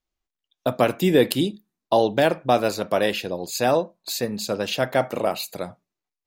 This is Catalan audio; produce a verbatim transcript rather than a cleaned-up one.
A partir d'aquí, Albert va desaparèixer del cel sense deixar cap rastre.